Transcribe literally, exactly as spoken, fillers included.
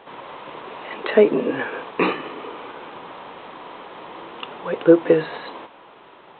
and tighten. White loop is